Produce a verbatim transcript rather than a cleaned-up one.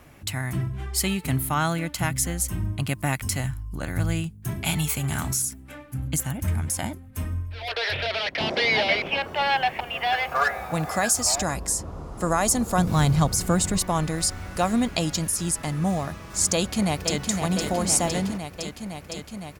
turn so you can file your taxes and get back to literally anything else. Is that a drum set? When crisis strikes, Verizon Frontline helps first responders, government agencies, and more stay connected twenty-four seven.